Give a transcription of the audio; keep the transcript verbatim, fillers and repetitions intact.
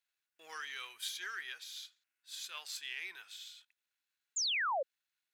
Oreosirius celsianus.